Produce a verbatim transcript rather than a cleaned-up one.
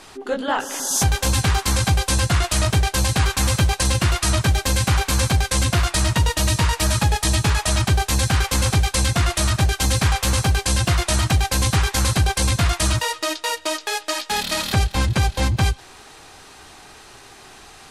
Good luck.